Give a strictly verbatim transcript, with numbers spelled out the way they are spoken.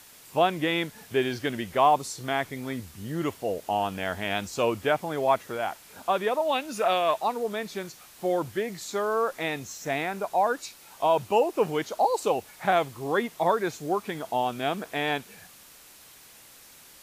Fun game that is going to be gobsmackingly beautiful on their hands, so definitely watch for that. Uh, the other ones, uh, honorable mentions for Big Sur and Sand Art, uh, both of which also have great artists working on them, and